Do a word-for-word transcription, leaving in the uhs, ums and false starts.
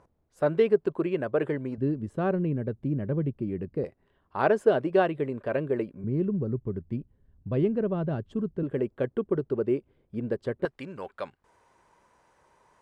சந்தேகத்துக்குரிய நபர்கள் மீது விசாரணை நடத்தி நடவடிக்கை எடுக்க அரசு அதிகாரிகளின் கரங்களை மேலும் வலுப்படுத்தி பயங்கரவாத அச்சுறுத்தல்களை கட்டுப்படுத்துவதே இந்தச் சட்டத்தின் நோக்கம்.